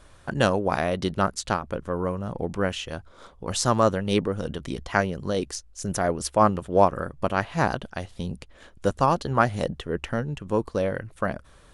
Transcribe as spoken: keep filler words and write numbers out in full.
know why I did not stop at Verona or Brescia or some other neighborhood of the Italian lakes, since I was fond of water, but I had, I think, the thought in my head to return to Vauclaire in France.